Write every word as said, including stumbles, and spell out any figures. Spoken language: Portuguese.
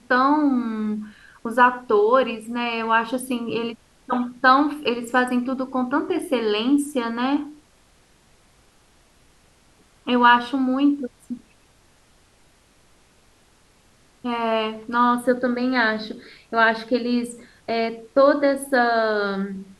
tão os atores, né? Eu acho assim, eles são tão, eles fazem tudo com tanta excelência, né? Eu acho muito. É, nossa, eu também acho. Eu acho que eles, é, toda essa